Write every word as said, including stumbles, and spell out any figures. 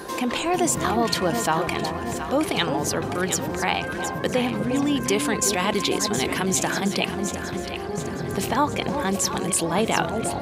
Compare this owl to a falcon. Both animals are birds of prey, but they have really different strategies when it comes to hunting. The falcon hunts when it's light out,